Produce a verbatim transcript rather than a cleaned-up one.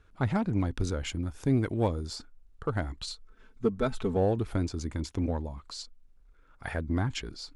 I had in my possession a thing that was, perhaps, the best of all defenses against the Morlocks. I had matches.